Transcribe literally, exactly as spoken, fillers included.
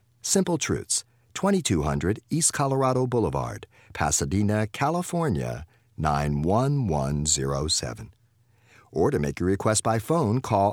Simple Truths, twenty-two hundred East Colorado Boulevard, Pasadena, California, nine one one zero seven. Or to make your request by phone, call